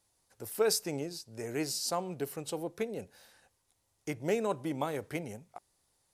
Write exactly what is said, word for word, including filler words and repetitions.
The first thing is there is some difference of opinion. It may not be my opinion.